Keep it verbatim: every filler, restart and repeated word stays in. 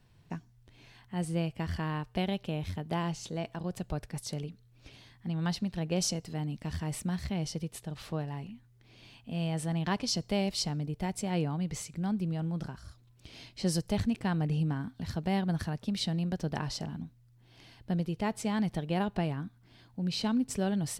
אז ככה פרק חדש לערוץ הפודקאסט שלי. אני ממש מתרגשת ואני ככה אשמח שתצטרפו אליי. אז אני רק אשתף שהמדיטציה היום היא בסגנון דמיון מודרך, שזו טכניקה מדהימה לחבר בין חלקים שונים בתודעה שלנו. במדיטציה נתרגל הרפאיה, ומשם נצלול לנושא